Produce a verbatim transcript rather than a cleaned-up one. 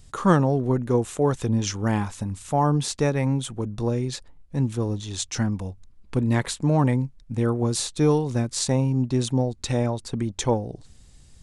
Colonel would go forth in his wrath, and farmsteadings would blaze, and villages tremble. But next morning there was still that same dismal tale to be told.